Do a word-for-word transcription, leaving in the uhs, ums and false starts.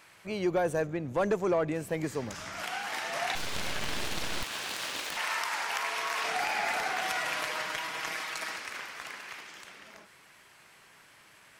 You guys have been wonderful audience. Thank you so much.